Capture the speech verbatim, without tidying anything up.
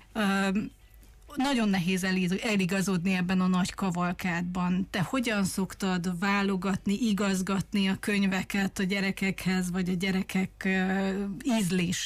Nagyon nehéz eligazodni ebben a nagy kavalkádban. Te hogyan szoktad válogatni, igazgatni a könyveket a gyerekekhez, vagy a gyerekek ízlését?